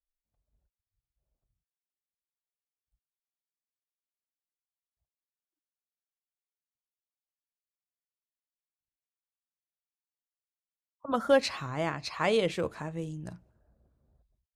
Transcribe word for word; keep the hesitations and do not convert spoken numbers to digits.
他们喝茶呀，茶也是有咖啡因的。